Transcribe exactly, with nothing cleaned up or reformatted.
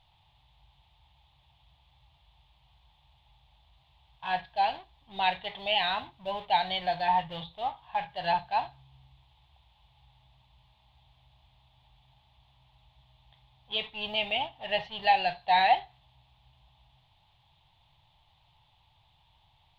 आजकल मार्केट में आम बहुत आने लगा है दोस्तों, हर तरह का। ये पीने में रसीला लगता है।